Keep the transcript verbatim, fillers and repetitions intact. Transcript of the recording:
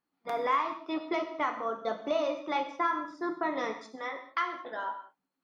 The light reflects about the place like some supernatural aura.